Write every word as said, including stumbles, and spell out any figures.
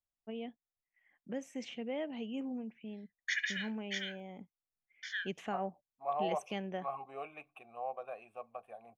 شوية. بس الشباب هيجيبوا من فين ان هم ي- ما يدفعوا ما هو الاسكان ما ده؟ هو بيقول لك ان هو بدأ يظبط يعني.